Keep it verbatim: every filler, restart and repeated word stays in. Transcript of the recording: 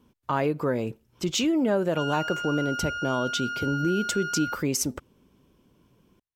I agree. Did you know that a lack of women in technology can lead to a decrease in